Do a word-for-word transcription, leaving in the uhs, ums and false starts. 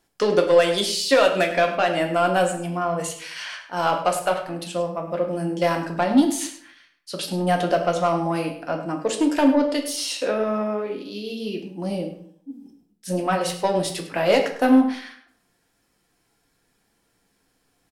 Оттуда была еще одна компания, но она занималась а, поставками тяжелого оборудования для онкобольниц. Собственно, меня туда позвал мой однокурсник работать, э, и мы занимались полностью проектом.